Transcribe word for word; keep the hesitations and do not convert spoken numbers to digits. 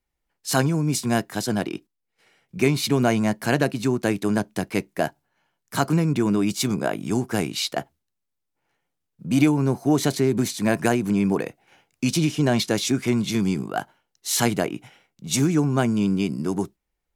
作業ミスが重なり、原子炉内が空だき状態となった結果、核燃料の一部が溶解した。微量の放射性物質が外部に漏れ、一時避難した周辺住民は最大じゅうよんまんにんに上った。